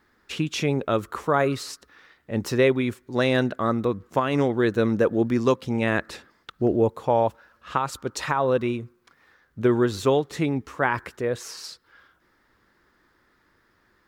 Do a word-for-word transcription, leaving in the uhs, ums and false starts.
teaching of Christ. And today we land on the final rhythm that we'll be looking at, what we'll call hospitality, the resulting practice